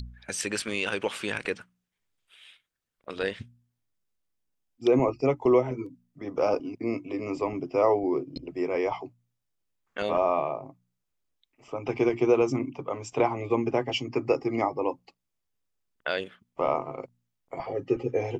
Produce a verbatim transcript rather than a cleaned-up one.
حاسس جسمي هيروح فيها كده، ولا ايه؟ زي ما قلت لك كل واحد بيبقى ليه ليه النظام بتاعه اللي بيريحه. ف... اه. فانت كده كده لازم تبقى مستريح على النظام بتاعك عشان تبدأ تبني عضلات. ايوه. ف حتة